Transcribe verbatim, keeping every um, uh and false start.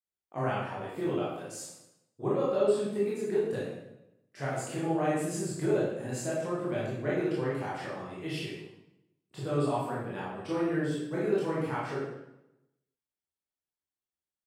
around how they feel about this. What about those who think it's a good thing? Travis Kimmel writes, "This is good and a step toward preventing regulatory capture on the issue." To those offering banal rejoinders, regulatory capture